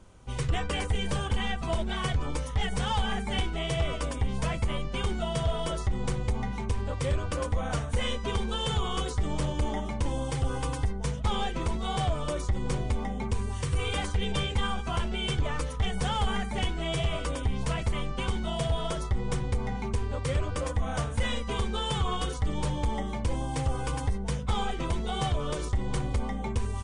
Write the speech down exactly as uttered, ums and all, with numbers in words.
Nem preciso refogado, é só acender. Vai sentir um gosto. Eu quero provar. Sente um gosto. Olha o gosto. Se és criminal, família, é só acender. Vai sentir um gosto. Eu quero provar. Sente um gosto. Olha o gosto.